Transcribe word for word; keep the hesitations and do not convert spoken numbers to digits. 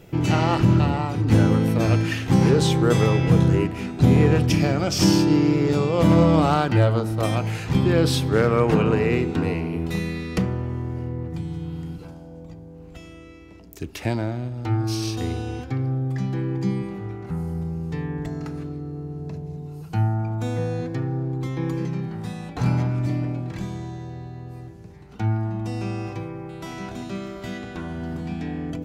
I never thought this river would lead me to Tennessee. Oh, I never thought this river would lead me to Tennessee.